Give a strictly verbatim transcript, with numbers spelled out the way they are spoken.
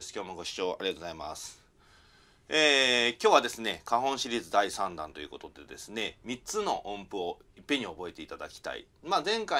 今日もご視聴ありがとうございます。えー、今日はですね、花本シリーズだいさんだんということでですね、みっつの音符をいっぺんに覚えていただきたい。まあ、前回